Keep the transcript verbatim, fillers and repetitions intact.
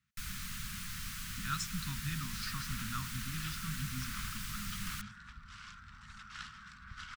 Die ersten Torpedos schossen genau in die Richtung, in die sie abgebrannt wurden.